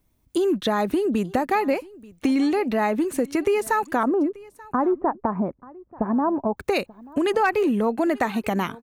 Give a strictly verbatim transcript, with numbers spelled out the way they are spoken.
ᱤᱧ ᱰᱨᱟᱭᱵᱷᱤᱝ ᱵᱤᱨᱫᱟᱹᱜᱟᱲ ᱨᱮ ᱛᱤᱨᱞᱟᱹ ᱰᱨᱟᱭᱵᱷᱤᱝ ᱥᱮᱪᱮᱫᱤᱭᱟᱹ ᱥᱟᱶ ᱠᱟᱹᱢᱤᱧ ᱟᱹᱲᱤᱥᱟᱜ ᱛᱟᱦᱮᱸᱫ ᱾ ᱥᱟᱱᱟᱢ ᱚᱠᱛᱮ ᱩᱱᱤ ᱫᱚ ᱟᱹᱰᱤ ᱞᱚᱜᱚᱱᱮ ᱛᱟᱦᱮᱸ ᱠᱟᱱᱟ ᱾